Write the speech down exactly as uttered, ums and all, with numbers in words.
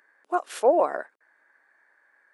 What for?